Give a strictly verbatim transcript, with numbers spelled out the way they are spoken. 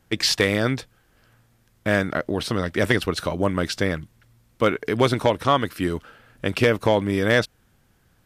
mic stand, and or something like that. I think that's what it's called, one mic stand. But it wasn't called Comic View, and Kev called me and asked